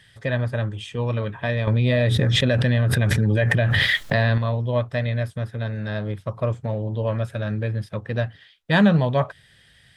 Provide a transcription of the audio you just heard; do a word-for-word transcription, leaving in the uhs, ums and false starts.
مشكلة مثلا في الشغل والحياة اليومية، ش- شلة تانية مثلا في المذاكرة، آه، موضوع تاني ناس مثلا بيفكروا في موضوع مثلا بيزنس أو كده. يعني الموضوع